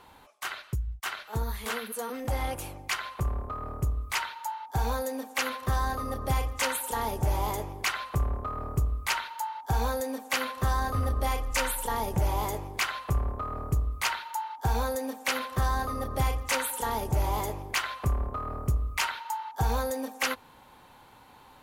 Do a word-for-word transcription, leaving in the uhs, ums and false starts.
All hands on deck. All in the front, all in the back, just like that. All in the front, all in the back, just like that. All in the front, all in the back, just like that. All in the front.